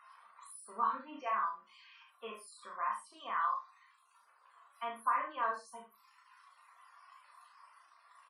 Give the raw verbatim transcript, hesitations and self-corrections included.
slowed me down. It stressed me out. And finally I was just like,